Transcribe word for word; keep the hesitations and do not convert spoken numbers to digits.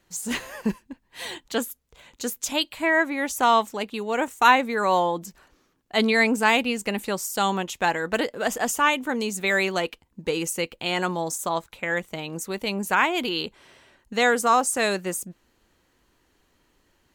just just take care of yourself like you would a five-year-old, and your anxiety is going to feel so much better. But aside from these very like basic animal self-care things, with anxiety, there's also this